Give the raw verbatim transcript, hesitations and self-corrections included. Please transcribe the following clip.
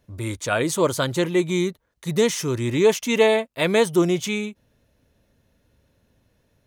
बेचाळीस वर्सांचेर लेगीत कितें शरीरयश्टी रे ऍम. ऍस. धोनीची!